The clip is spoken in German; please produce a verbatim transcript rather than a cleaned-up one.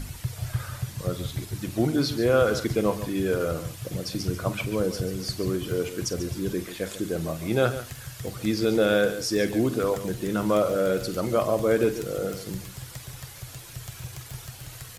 Also es gibt die Bundeswehr, es gibt ja noch die, damals hießen die Kampfschwimmer, jetzt sind es, glaube ich, spezialisierte Kräfte der Marine. Auch die sind äh, sehr gut, auch mit denen haben wir äh, zusammengearbeitet. Äh, sind